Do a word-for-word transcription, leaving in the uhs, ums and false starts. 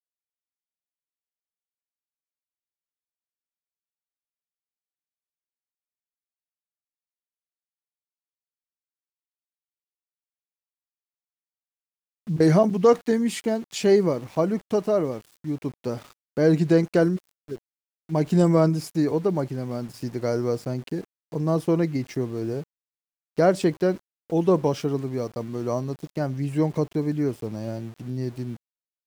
Beyhan Budak demişken şey var. Haluk Tatar var YouTube'da. Belki denk gelmiş. Makine mühendisliği. O da makine mühendisiydi galiba sanki. Ondan sonra geçiyor böyle. Gerçekten o da başarılı bir adam böyle anlatırken vizyon katabiliyor sana yani dinlediğin